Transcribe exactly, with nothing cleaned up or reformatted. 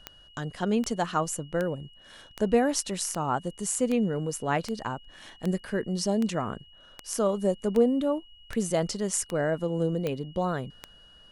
On coming to the house of Berwin, the barrister saw that the sitting-room was lighted up and the curtains undrawn, so that the window presented a square of illuminated blind.